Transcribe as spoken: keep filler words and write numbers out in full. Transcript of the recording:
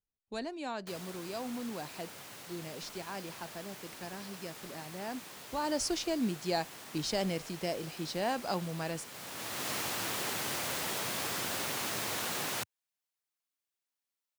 ولم يعد يمر يوم واحد دون اشتعال حفلات الكراهية في الإعلام وعلى السوشيال ميديا بشأن ارتداء الحجاب أو ممارسة